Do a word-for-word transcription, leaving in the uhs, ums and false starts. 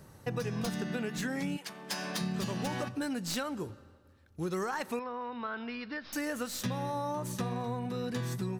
But it must have been a dream, 'cause I woke up in the jungle with a rifle on my knee. This is a small song, but it's the